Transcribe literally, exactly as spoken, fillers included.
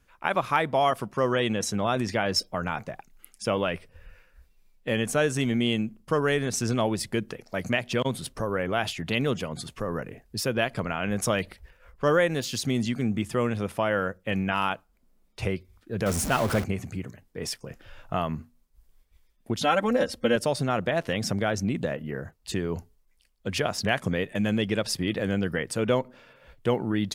I have a high bar for pro readiness, and a lot of these guys are not that. So like, and it doesn't even mean pro readiness isn't always a good thing. Like Mac Jones was pro ready last year. Daniel Jones was pro ready. They said that coming out, and it's like pro readiness just means you can be thrown into the fire and not take. It doesn't. It's not look like Nathan Peterman, basically, um, which not everyone is, but it's also not a bad thing. Some guys need that year to adjust and acclimate, and then they get up to speed, and then they're great. So don't don't read